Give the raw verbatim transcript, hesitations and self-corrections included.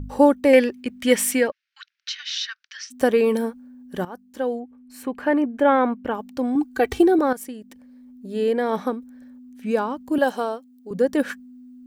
Hotel इत्यस्य उच्चशब्दस्तरेण रात्रौ सुखनिद्रां प्राप्तुं कठिनम् आसीत्, येन अहं व्याकुलः उदतिष्ठम्।